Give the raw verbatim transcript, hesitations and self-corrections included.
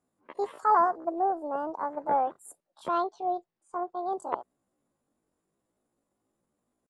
He followed the movement of the birds, trying to read something into it.